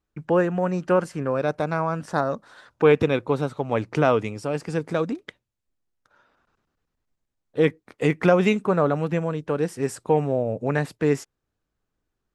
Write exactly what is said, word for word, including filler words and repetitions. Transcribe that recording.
tipo de monitor, si no era tan avanzado, puede tener cosas como el clouding. ¿Sabes qué es el clouding? El, el clouding, cuando hablamos de monitores, es como una especie